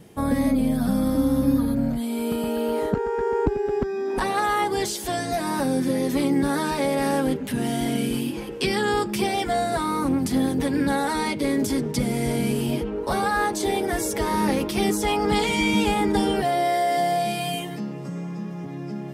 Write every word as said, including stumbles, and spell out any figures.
When you hold me, I wish for love every night. I would pray you came along, turned the night into day. Watching the sky, kissing me in the